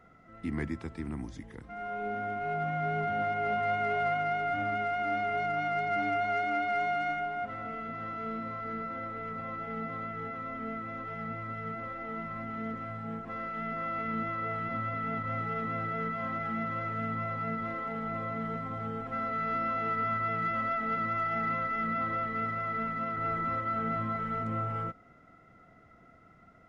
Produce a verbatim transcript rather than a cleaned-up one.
i meditativna muzika.